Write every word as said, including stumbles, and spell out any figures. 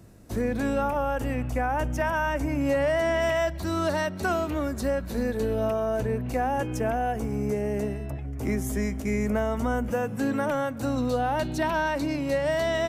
फिर और क्या चाहिए, तू है तो मुझे फिर और क्या चाहिए। किसी की ना मदद ना दुआ चाहिए।